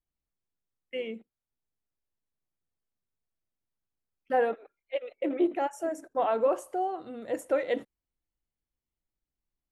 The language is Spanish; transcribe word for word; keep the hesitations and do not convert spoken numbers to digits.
Sí, claro, en, en mi caso es como agosto, mm, estoy en...